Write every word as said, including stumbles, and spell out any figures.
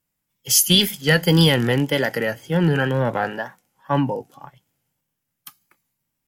Steve ya tenía en mente la creación de una nueva banda, Humble Pie.